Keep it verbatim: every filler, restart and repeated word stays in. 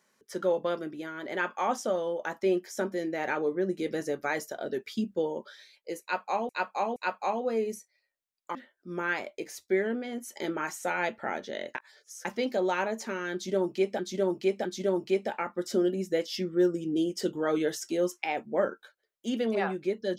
to go above and beyond. And I've also, I think something that I would really give as advice to other people is I've all, I've all, I've always my experiments and my side projects. I think a lot of times you don't get them, you don't get them, you don't get the opportunities that you really need to grow your skills at work. Even when yeah. you get the